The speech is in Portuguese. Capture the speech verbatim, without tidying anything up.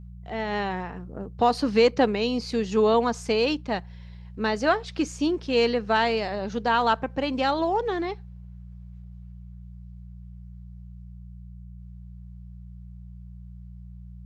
É, posso ver também se o João aceita, mas eu acho que sim, que ele vai ajudar lá para prender a lona, né?